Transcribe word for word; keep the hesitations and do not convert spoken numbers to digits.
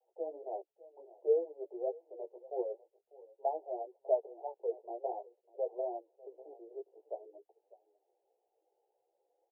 Standing up, staring in the direction of the forest, my hands traveling halfway to my mouth, said Lamb, continuing its assignment.